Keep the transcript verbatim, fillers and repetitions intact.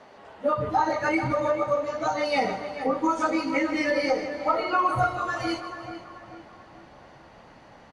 जो बेचारे गरीब लोगों को मिलता नहीं है, उनको सभी मिल नहीं रही है, और इन लोगों सबको मैंने